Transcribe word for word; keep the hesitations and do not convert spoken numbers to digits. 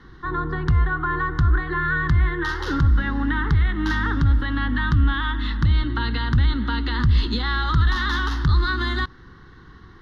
Anoche quiero balas sobre la arena. No soy una ajena, no sé nada más. Ven pa' acá, ven pa' acá. Y ahora